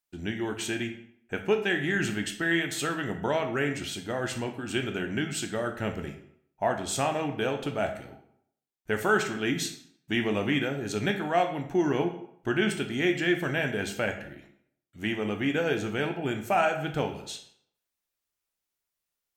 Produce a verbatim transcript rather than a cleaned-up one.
in New York City have put their years of experience serving a broad range of cigar smokers into their new cigar company, Artesano del Tobacco. Their first release, Viva La Vida, is a Nicaraguan puro produced at the A J Fernandez factory. Viva La Vida is available in five vitolas.